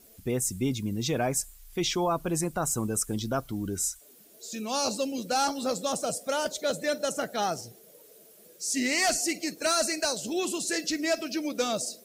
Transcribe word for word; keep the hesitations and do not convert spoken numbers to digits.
O P S B de Minas Gerais fechou a apresentação das candidaturas. Se nós não mudarmos as nossas práticas dentro dessa casa, se esse que trazem das ruas o sentimento de mudança,